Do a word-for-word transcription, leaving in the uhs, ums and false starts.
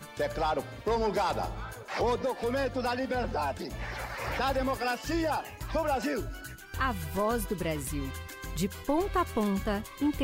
Declaro promulgada o documento da liberdade, da democracia do Brasil. A Voz do Brasil, de ponta a ponta,